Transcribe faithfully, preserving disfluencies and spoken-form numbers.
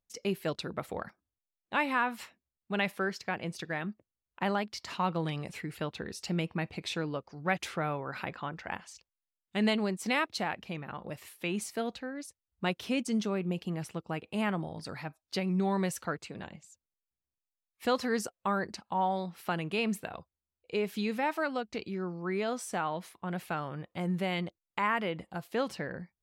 a filter before. I have. When I first got Instagram, I liked toggling through filters to make my picture look retro or high contrast. And then when Snapchat came out with face filters, my kids enjoyed making us look like animals or have ginormous cartoon eyes. Filters aren't all fun and games, though. If you've ever looked at your real self on a phone and then added a filter,